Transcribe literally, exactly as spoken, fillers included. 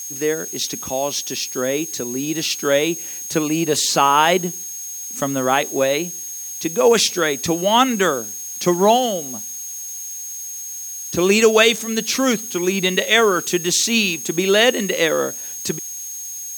there is to cause to stray, to lead astray, to lead aside from the right way, to go astray, to wander, to roam, to lead away from the truth, to lead into error, to deceive, to be led into error, to be